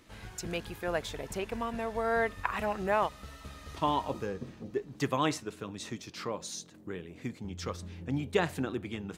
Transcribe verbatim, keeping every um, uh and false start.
to make you feel like, should I take them on their word? I don't know. Part of the, the device of the film is who to trust, really. Who can you trust? And you definitely begin the